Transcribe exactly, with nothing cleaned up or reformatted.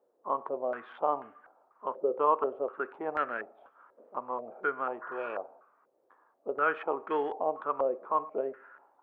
unto my son of the daughters of the Canaanites, among whom I dwell. But thou shalt go unto my country,